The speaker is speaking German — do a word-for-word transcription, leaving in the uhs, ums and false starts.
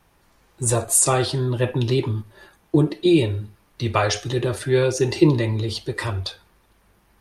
Satzzeichen retten Leben und Ehen, die Beispiele dafür sind hinlänglich bekannt.